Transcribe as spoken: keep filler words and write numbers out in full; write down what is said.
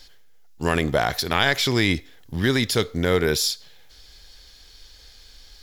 running backs. And I actually really took notice